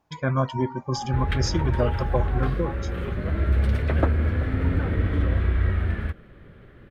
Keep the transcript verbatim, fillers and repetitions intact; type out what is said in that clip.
cannot be people's democracy without the popular vote.